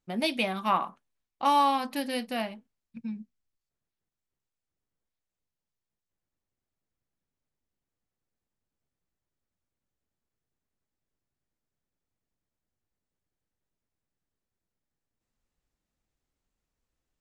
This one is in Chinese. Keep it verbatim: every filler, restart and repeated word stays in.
你们那边哈？哦，对对对，嗯，